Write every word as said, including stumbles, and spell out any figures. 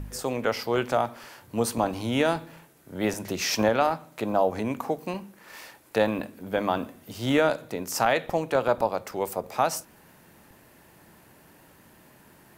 Verletzungen der Schulter muss man hier wesentlich schneller genau hingucken, denn wenn man hier den Zeitpunkt der Reparatur verpasst,